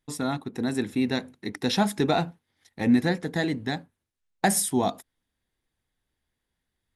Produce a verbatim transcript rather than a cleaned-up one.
اللي انا كنت نازل فيه ده، اكتشفت بقى ان تالتة تالت ده اسوأ